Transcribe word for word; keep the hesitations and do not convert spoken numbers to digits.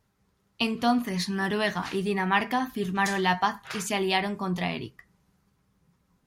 Entonces Noruega y Dinamarca firmaron la paz y se aliaron contra Erik.